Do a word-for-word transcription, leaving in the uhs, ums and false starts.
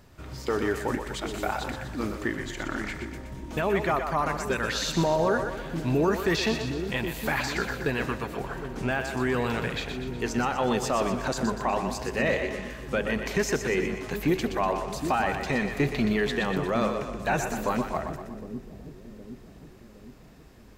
thirty or forty percent faster than the previous generation. Now we've got products that are smaller, more efficient, and faster than ever before. And that's real innovation. It's not only solving customer problems today, but anticipating the future problems five, ten, fifteen years down the road. That's the fun part.